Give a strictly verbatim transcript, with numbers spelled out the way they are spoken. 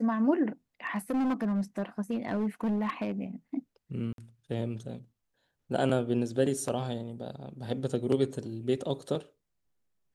معمول حاسة ان هما كانوا مسترخصين قوي في كل حاجة يعني. امم فهمت أيوة. لا انا بالنسبه لي الصراحه يعني ب- بحب تجربه البيت اكتر.